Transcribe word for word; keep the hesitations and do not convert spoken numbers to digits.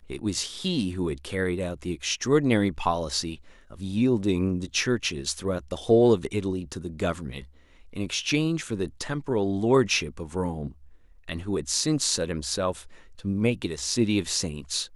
It was he who had carried out the extraordinary policy of yielding the churches throughout the whole of Italy to the government in exchange for the temporal lordship of Rome, and who had since set himself to make it a city of saints.